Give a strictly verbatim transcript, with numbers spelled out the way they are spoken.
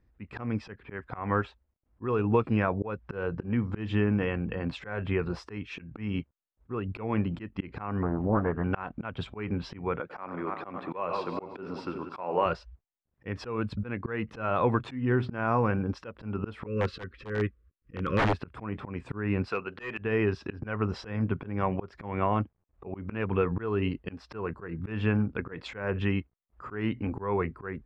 becoming Secretary of Commerce, really looking at what the, the new vision and, and strategy of the state should be, really going to get the economy we wanted and not, not just waiting to see what economy would come to us or what businesses would call us. And so it's been a great uh, over two years now and, and stepped into this role as Secretary in August of twenty twenty-three. And so the day-to-day is, is never the same depending on what's going on. But we've been able to really instill a great vision, a great strategy, create and grow a great